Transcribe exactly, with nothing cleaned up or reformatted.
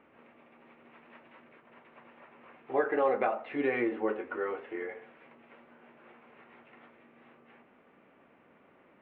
Working on about two days worth of growth here.